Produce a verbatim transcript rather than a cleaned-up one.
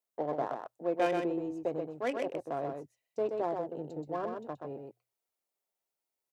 all about. We're going to be spending three episodes deep diving into one topic